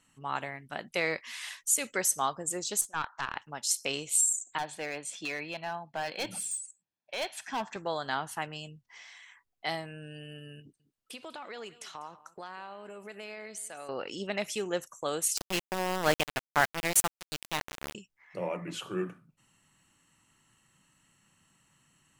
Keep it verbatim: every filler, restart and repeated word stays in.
modern, but they're super small because there's just not that much space as there is here, you know. But it's it's comfortable enough. I mean, and people don't really talk loud over there, so even if you live close to people, like in an apartment or something, you can't really. Oh, I'd be screwed.